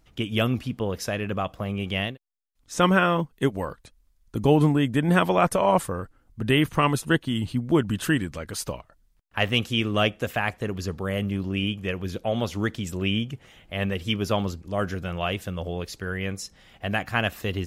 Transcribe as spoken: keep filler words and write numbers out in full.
get young people excited about playing again. Somehow, it worked. The Golden League didn't have a lot to offer, but Dave promised Ricky he would be treated like a star. I think he liked the fact that it was a brand new league, that it was almost Ricky's league, and that he was almost larger than life in the whole experience. And that kind of fit his